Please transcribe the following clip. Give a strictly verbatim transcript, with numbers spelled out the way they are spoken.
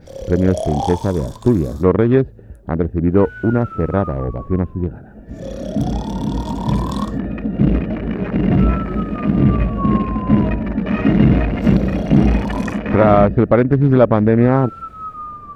Premios Princesa de Asturias. Los Reyes han recibido una cerrada ovación a su llegada. Tras el paréntesis de la pandemia,